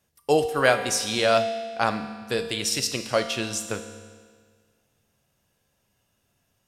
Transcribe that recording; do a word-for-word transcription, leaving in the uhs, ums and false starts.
All throughout this year, um, the, the assistant coaches, the